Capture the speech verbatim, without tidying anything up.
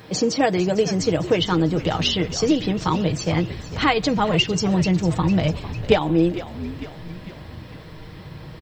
星期二的一个例行记者会上呢，就表示习近平访美前派政法委书记孟建柱访美，表明